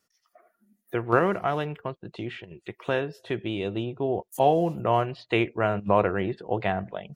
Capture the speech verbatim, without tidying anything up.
The Rhode Island Constitution declares to be illegal all non-state-run lotteries or gambling.